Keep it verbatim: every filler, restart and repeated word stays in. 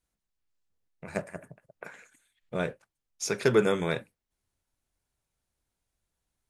Ouais. Sacré bonhomme, ouais.